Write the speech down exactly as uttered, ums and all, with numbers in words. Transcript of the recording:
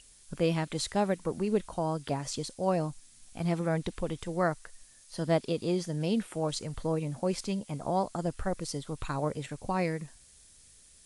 They have discovered what we would call gaseous oil and have learned to put it to work, so that it is the main force employed in hoisting and all other purposes where power is required.